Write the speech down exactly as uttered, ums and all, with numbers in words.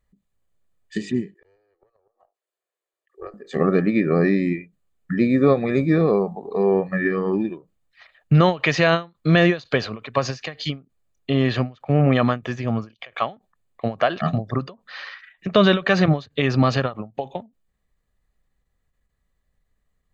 Sí, sí. Chocolate líquido, ahí. ¿Líquido, muy líquido o, o medio duro? No, que sea medio espeso. Lo que pasa es que aquí eh, somos como muy amantes, digamos, del cacao, como tal, Ah, como fruto. Entonces lo que hacemos es macerarlo un poco